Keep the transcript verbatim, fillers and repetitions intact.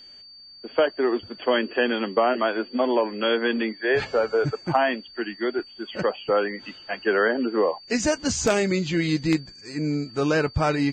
the fact that it was between tendon and bone, mate, there's not a lot of nerve endings there, so the, the pain's pretty good. It's just frustrating that you can't get around as well. Is that the same injury you did in the latter part of your